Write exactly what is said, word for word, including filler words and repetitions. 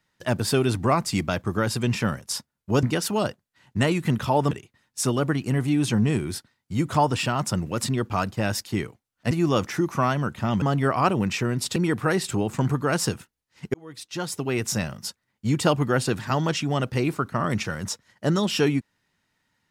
Episode is brought to you by Progressive Insurance. Well, guess what? Now you can call them celebrity interviews or news. You call the shots on what's in your podcast queue. And you love true crime or comedy on your auto insurance, to your price tool from Progressive. It works just the way it sounds. You tell Progressive how much you want to pay for car insurance, and they'll show you.